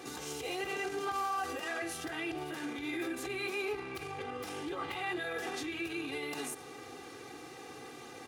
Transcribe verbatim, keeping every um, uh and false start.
In law, there is strength and beauty. Your energy is